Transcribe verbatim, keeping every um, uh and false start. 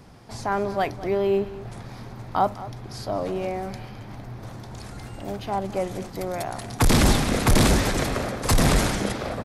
Sound is like really up, so yeah. I'm gonna try to get a victory round.